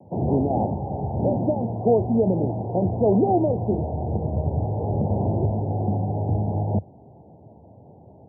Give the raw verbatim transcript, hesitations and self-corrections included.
Advance toward the enemy and show no mercy.